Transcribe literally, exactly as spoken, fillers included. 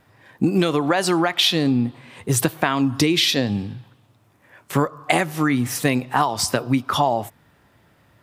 No, the resurrection is the foundation for everything else that we call